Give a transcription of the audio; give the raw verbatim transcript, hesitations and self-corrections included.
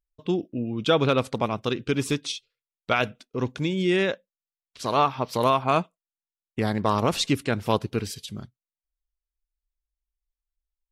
وجابوا الهدف طبعا عن طريق بيريسيتش بعد ركنية. بصراحة بصراحة يعني بعرفش كيف كان فاضي بيريسيتش مان.